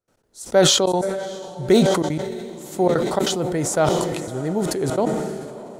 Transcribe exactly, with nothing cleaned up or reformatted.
special bakery for Kosher Pesach cookies. When they moved to Israel,